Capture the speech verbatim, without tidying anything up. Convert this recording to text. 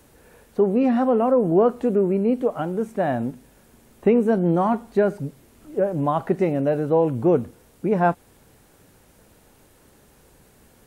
So we have a lot of work to do. We need to understand things are not just uh, marketing and that is all good. We have